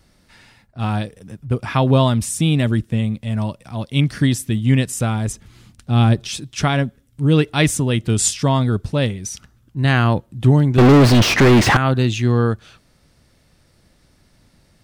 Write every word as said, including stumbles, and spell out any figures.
uh, the, how well I'm seeing everything, and I'll I'll increase the unit size, uh, ch- try to really isolate those stronger plays. Now, during the losing streaks, how does your